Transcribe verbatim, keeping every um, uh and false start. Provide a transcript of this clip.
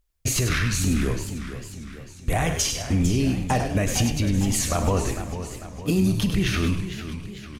жизнью. Пять дней относительной свободы. И не кипишуй.